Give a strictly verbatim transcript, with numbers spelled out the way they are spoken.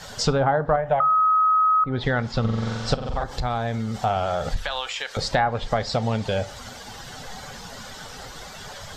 So they hired Brian Doc. He was here on some some part-time uh, fellowship established by someone to